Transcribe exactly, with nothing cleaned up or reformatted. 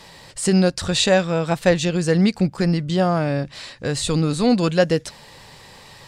C'est notre cher Raphaël Jérusalemi qu'on connaît bien euh, euh, sur nos ondes, au-delà d'être